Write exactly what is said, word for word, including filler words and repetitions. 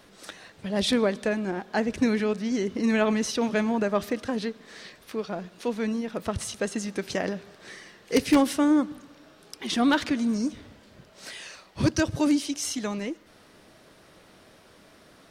Voilà, Joe Walton avec nous aujourd'hui et, et nous la remercions vraiment d'avoir fait le trajet pour, pour venir participer à ces Utopiales. Et puis enfin, Jean-Marc Ligny, auteur prolifique s'il en est,